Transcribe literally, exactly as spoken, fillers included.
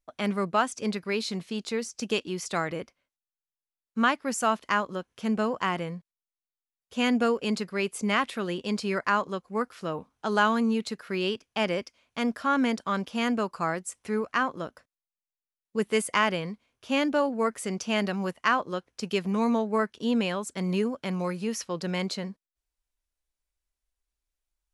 and robust integration features to get you started. Microsoft Outlook Canbo add-in. Canbo integrates naturally into your Outlook workflow, allowing you to create, edit, and comment on Canbo cards through Outlook. With this add-in, Canbo works in tandem with Outlook to give normal work emails a new and more useful dimension.